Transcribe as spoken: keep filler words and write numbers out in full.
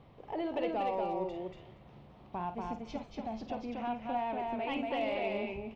a little bit of gold. Wow, this is just the best job you have, Claire. It's amazing.